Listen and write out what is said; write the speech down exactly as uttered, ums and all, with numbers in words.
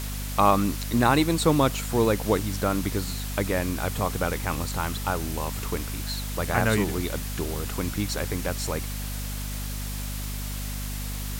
Um, not even so much for, like, what he's done, because, again, I've talked about it countless times. I love Twin Peaks. Like, I, I absolutely adore Twin Peaks. I think that's, like,